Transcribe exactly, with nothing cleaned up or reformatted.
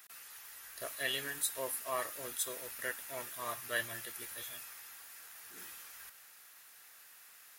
The elements of R also operate on R by multiplication.